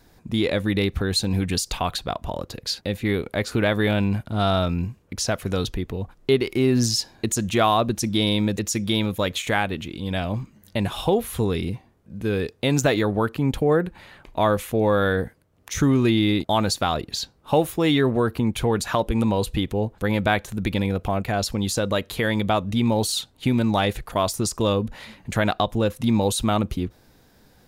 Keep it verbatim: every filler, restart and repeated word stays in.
the everyday person who just talks about politics. If you exclude everyone um, except for those people, it is, it's a job, it's a game, it's a game of like strategy, you know? And hopefully the ends that you're working toward are for truly honest values. Hopefully you're working towards helping the most people. Bring it back to the beginning of the podcast when you said like caring about the most human life across this globe and trying to uplift the most amount of people.